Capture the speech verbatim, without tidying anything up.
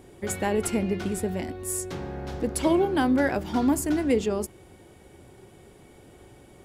that attended these events. The total number of homeless individuals